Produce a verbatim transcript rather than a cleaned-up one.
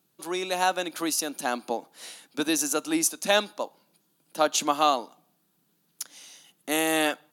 don't really have any Christian temple, but this is at least a temple, Taj Mahal. Uh,